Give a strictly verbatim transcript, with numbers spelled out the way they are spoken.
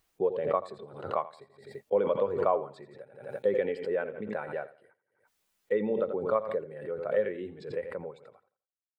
vuoteen kaksituhattakaksi, olivat ohi kauan sitten, eikä niistä jäänyt mitään jälkiä. Ei muuta kuin katkelmia, joita eri ihmiset ehkä muistavat.